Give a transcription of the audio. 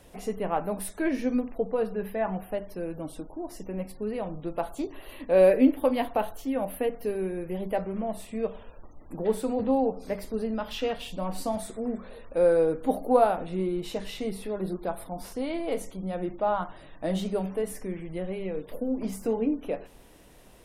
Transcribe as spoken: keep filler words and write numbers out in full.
et cetera. Donc ce que je me propose de faire en fait dans ce cours, c'est un exposé en deux parties. Euh, une première partie en fait euh, véritablement sur grosso modo l'exposé de ma recherche, dans le sens où euh, pourquoi j'ai cherché sur les auteurs français, est-ce qu'il n'y avait pas un gigantesque, je dirais, trou historique